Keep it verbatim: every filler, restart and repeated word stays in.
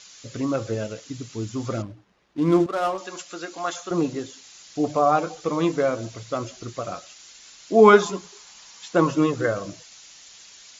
a primavera e depois o verão. E no verão temos que fazer com mais formigas, poupar para o inverno, para estarmos preparados. Hoje estamos no inverno.